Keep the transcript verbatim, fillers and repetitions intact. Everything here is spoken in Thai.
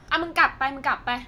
อ่ะมึงกลับไปมึงกลับไป